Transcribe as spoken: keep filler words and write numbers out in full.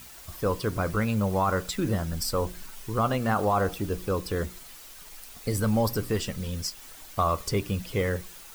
a filter by bringing the water to them. And so running that water through the filter is the most efficient means of taking care